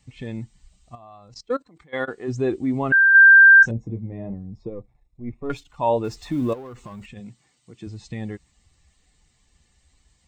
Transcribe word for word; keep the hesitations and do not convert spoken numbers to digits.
function uh, stir compare is that we want a sensitive manner. And so we first call this toLower function, which is a standard